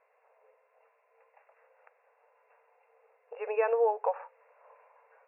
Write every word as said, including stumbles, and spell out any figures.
Демьян Волков.